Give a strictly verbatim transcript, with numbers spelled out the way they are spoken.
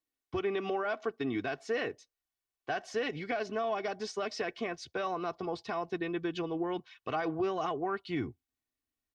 putting in more effort than you. That's it. That's it. You guys know I got dyslexia. I can't spell. I'm not the most talented individual in the world, but I will outwork you.